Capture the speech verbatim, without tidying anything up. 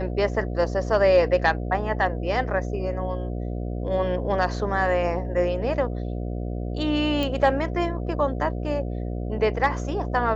empieza el proceso de, de campaña también reciben un, un, una suma de, de dinero. Y, y también tenemos que contar que detrás sí estamos